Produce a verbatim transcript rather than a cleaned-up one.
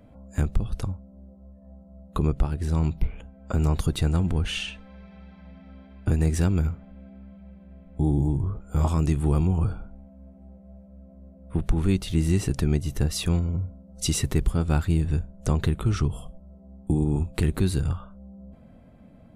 importants, comme par exemple un entretien d'embauche, un examen ou un rendez-vous amoureux. Vous pouvez utiliser cette méditation si cette épreuve arrive dans quelques jours ou quelques heures.